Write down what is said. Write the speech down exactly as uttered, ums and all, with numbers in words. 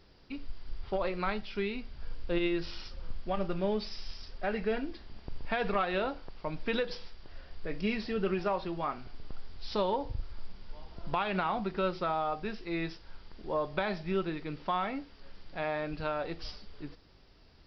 four eight nine three is one of the most elegant hairdryer from Philips that gives you the results you want. So buy now, because uh, this is uh, best deal that you can find, and uh, it's it's